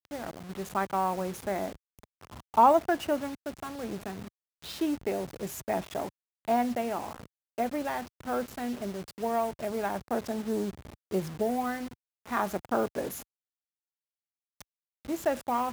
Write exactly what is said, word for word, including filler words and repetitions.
Carolyn, just like I always said. All of her children, for some reason, she feels is special, and they are. Every last person in this world, every last person who is born has a purpose. He says, for all